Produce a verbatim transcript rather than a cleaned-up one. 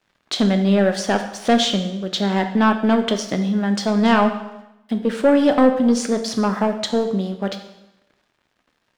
to an air of self-possession which I had not noticed in him until now, and before he opened his lips my heart told me what